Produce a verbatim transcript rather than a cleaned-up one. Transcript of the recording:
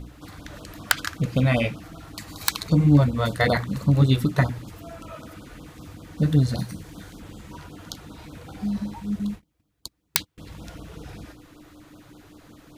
thì cái này thông nguồn và cài đặt không có gì phức tạp, rất đơn giản.